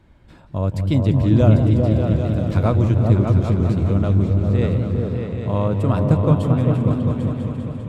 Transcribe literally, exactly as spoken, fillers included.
어, 특히 이제 빌라라든지 다가구 주택을 중심으로 해서 일어나고 있는데 어, 좀 안타까운 측면이 좀 있죠.